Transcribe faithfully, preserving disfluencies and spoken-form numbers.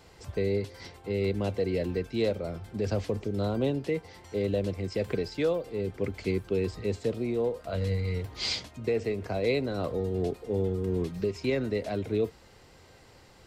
este eh, material de tierra. Desafortunadamente eh, la emergencia creció eh, porque pues este río eh, desencadena o, o desciende al río